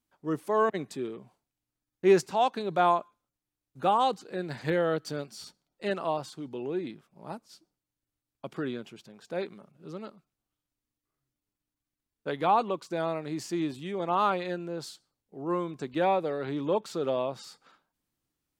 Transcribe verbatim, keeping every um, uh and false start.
referring to? He is talking about God's inheritance in us who believe. Well, that's a pretty interesting statement, isn't it? That God looks down and he sees you and I in this room together. He looks at us